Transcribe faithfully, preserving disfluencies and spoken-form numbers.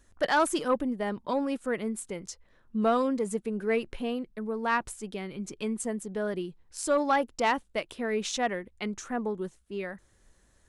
But Elsie opened them only for an instant, moaned as if in great pain, and relapsed again into insensibility, so like death that Carrie shuddered and trembled with fear.